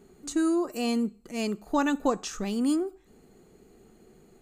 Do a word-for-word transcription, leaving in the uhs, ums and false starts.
to in, in quote unquote training,